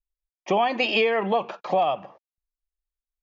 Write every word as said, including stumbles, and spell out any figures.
Join the Ear Look Club.